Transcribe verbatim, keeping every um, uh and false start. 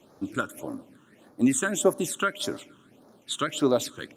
and platform. In the sense of the structure, structural aspect,